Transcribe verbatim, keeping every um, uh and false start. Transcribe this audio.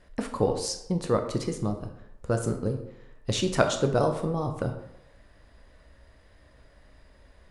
"Of course," interrupted his mother, pleasantly, as she touched the bell for Martha.